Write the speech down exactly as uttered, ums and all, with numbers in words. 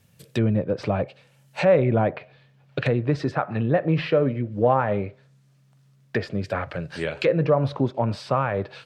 doing it that's like, hey, like, okay, this is happening. Let me show you why this needs to happen. Yeah. Getting the drama schools on side